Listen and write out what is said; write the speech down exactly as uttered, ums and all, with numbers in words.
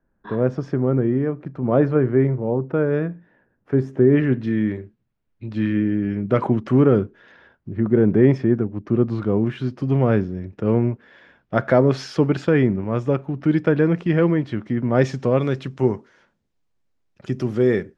Então essa semana aí é o que tu mais vai ver em volta é festejo de, de da cultura rio-grandense aí, da cultura dos gaúchos e tudo mais, né? Então acaba se sobressaindo. Mas da cultura italiana que realmente o que mais se torna é tipo que tu vê